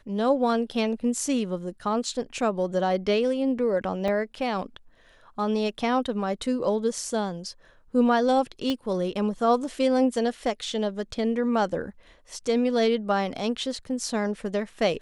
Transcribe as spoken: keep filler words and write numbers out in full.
No one can conceive of the constant trouble that I daily endured on their account, on the account of my two oldest sons, whom I loved equally and with all the feelings and affection of a tender mother, stimulated by an anxious concern for their fate.